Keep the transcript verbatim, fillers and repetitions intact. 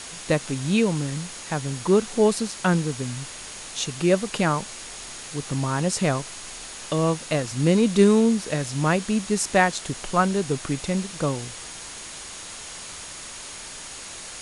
that the yeomen having good horses under them should give account, with the miners' help, of as many Doones as might be dispatched to plunder the pretended gold.